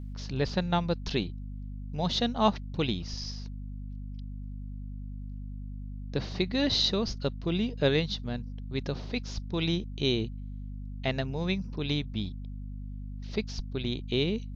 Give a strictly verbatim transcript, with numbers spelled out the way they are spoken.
Lesson number three. Motion of pulleys. The figure shows a pulley arrangement with a fixed pulley A and a moving pulley B. Fixed pulley A,